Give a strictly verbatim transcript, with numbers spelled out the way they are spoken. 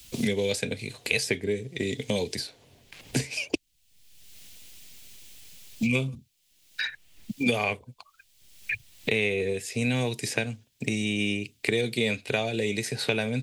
Mi papá se enojó y dijo, ¿qué se cree? Y no bautizo. No, no. Eh, sí, no bautizaron. Y creo que entraba a la iglesia solamente